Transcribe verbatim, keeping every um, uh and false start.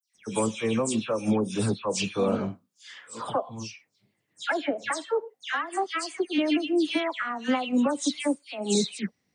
بانک میشه موجه حساب میشه. خب اوکی، پس الان تصمیم نمیدیم که اولین بار که چه سنی